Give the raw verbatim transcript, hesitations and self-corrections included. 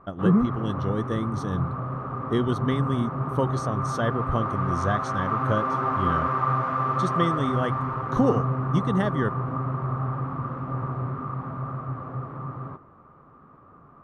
uh, let mm-hmm. people enjoy things, and it was mainly focused on Cyberpunk and the Zack Snyder cut. You know, just mainly like, cool. You can have your